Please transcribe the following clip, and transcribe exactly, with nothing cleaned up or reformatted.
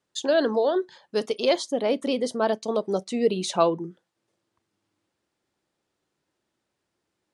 Sneontemoarn wurdt de earste reedridersmaraton op natuer'iis holden.